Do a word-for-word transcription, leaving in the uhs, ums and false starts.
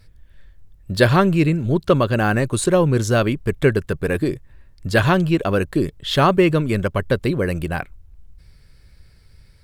ஜஹாங்கீரின் மூத்த மகனான குஸ்ராவ் மிர்சாவைப் பெற்றெடுத்த பிறகு, ஜஹாங்கீர் அவருக்கு ஷா பேகம் என்ற பட்டத்தை வழங்கினார்.